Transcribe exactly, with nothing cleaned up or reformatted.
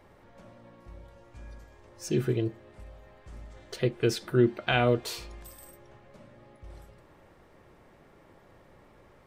See if we can take this group out.